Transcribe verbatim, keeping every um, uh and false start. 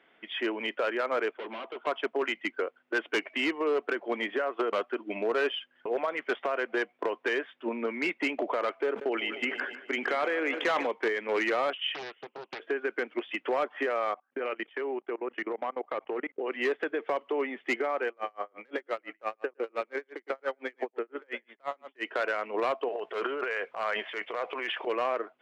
și unitariană reformată face politică. Respectiv, preconizează la Târgu Mureș o manifestare de protest, un meeting cu caracter politic, prin care îi cheamă pe enoriași să protesteze pentru situația de la Liceul Teologic Romano-Catolic. Ori este, de fapt, o instigare la nelegalitate, la nerespectarea unei hotărâri a instanței care a anulat o hotărâre a inspectoratului școlar